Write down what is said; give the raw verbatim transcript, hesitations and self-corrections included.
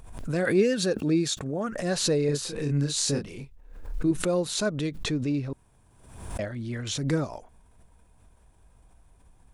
There is at least one essayist in this city who fell subject to the years ago.